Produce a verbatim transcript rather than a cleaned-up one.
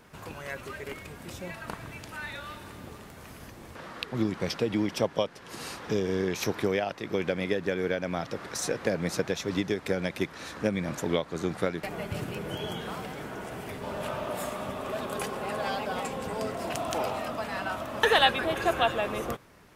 Komolyárdai körülként is. Újpest egy új csapat, sok jó játékos, de még egyelőre nem álltak össze. Természetes, hogy idő kell nekik, de mi nem foglalkozunk velük. Közelebb itt egy csapat lennék.